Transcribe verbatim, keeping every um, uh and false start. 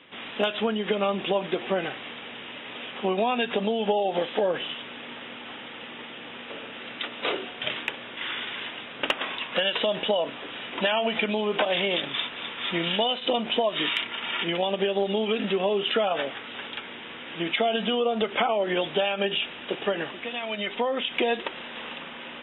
that's when you're going to unplug the printer. We want it to move over first. And it's unplugged. Now we can move it by hand. You must unplug it if you want to be able to move it and do hose travel. If you try to do it under power, you'll damage the printer. Okay, now when you first get